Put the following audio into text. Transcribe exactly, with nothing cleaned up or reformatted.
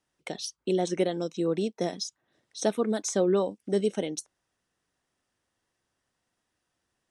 i les granodiorites s'ha format sauló de diferents tipus.